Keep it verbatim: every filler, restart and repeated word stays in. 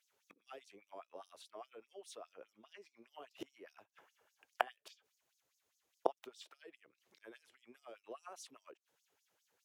amazing night last night, and also an amazing night here at Optus Stadium. And as we know, last night